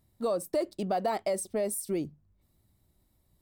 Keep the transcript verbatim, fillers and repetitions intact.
Lagos take Ibadan expressway.